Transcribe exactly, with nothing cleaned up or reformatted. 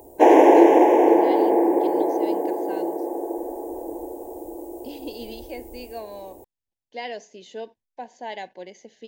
con alguien con quien no se ven casados. Y dije así como, claro, si yo pasara por ese